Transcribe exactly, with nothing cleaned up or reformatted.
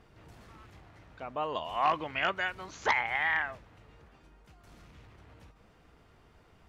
Acaba logo, meu Deus do céu!